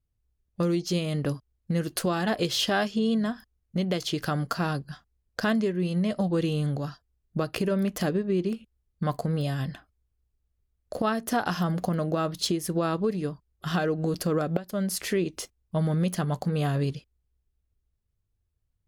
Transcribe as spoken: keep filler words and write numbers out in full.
Orugyendo nirutwara eshaaha ina n'edakiika mukaaga kandi rwine oburingwa bwa kilomita bibiri makumi ana. Kwata aha mukono gwa bukiizi bwa buryo aha ruguuto rwa Button Street omu mita makumi abiri.